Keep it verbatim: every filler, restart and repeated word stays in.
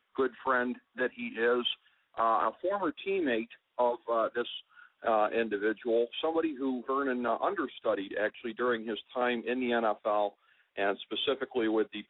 good friend that he is, uh, a former teammate of uh, this uh, individual, somebody who Vernon uh, understudied actually during his time in the N F L, and specifically with the